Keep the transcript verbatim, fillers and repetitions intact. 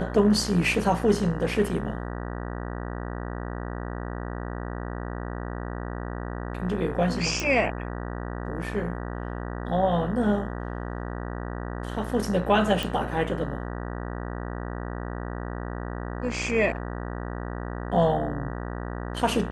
东西是他父亲的尸体吗？跟这个有关系吗？是。不是。哦，那他父亲的棺材是打开着的吗？不是。哦，他是